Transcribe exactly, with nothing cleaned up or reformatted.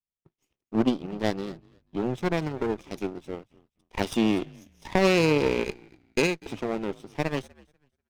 우리 인간은 용서라는 걸 가지고서 다시 사회의 구성원으로서 살아갈 수